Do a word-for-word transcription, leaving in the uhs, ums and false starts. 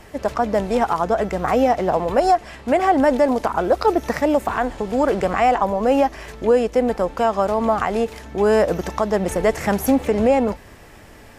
يتقدم بها أعضاء الجمعية العمومية، منها المادة المتعلقة بالتخلف عن حضور الجمعية العمومية ويتم توقيع غرامة عليه وبتقدر بسداد خمسين بالمئة من